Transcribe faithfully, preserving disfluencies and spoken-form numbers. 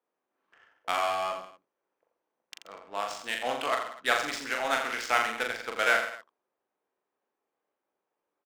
A vlastne on to, ja si myslím, že on akože sám internet to bere